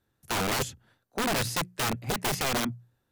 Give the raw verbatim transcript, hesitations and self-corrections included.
Kunnes sitten heti siinä